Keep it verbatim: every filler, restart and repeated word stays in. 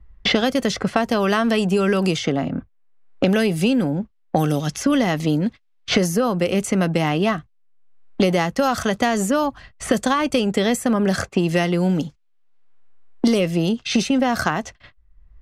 לשרת את השקפת העולם והאידיאולוגיה שלהם. הם לא הבינו, או לא רצו להבין, שזו בעצם הבעיה. לדעתו ההחלטה הזו סתרה את האינטרס הממלכתי והלאומי. לוי, שישים ואחת,